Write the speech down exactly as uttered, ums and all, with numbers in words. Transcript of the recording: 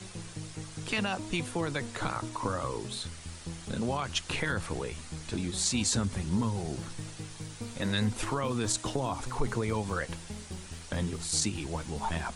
Get up before the cock crows, then watch carefully till you see something move, and then throw this cloth quickly over it, and you'll see what will happen.